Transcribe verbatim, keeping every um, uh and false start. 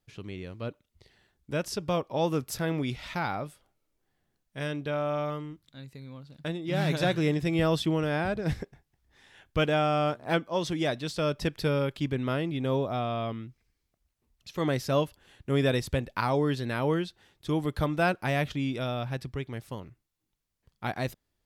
social media. But that's about all the time we have. And um, anything you want to say? And yeah, exactly. Anything else you want to add? But uh, and also, yeah, just a tip to keep in mind. You know, um, for myself, knowing that I spent hours and hours to overcome that, I actually uh, had to break my phone. I, I th-